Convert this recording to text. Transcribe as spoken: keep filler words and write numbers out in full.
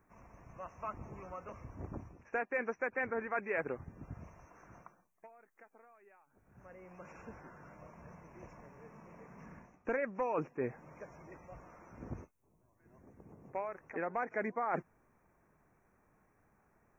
Vaffanculo, madonna. Stai attento, stai attento che ti va dietro. Porca troia. Maremma. Tre volte. Porca. E la barca riparte.